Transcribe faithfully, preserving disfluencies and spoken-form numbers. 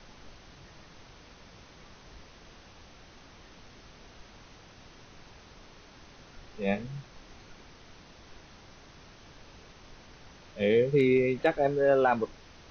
Dạ. Ừ, thì chắc em làm một